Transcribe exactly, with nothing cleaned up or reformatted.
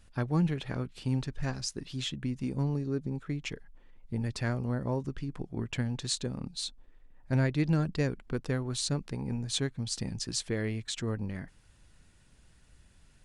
I wondered how it came to pass that he should be the only living creature in a town where all the people were turned to stones, and I did not doubt but there was something in the circumstances very extraordinary.